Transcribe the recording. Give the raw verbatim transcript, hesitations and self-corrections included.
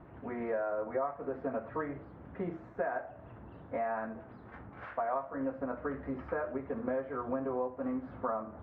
We, uh, we offer this in a three-piece set, and by offering this in a three-piece set, we can measure window openings from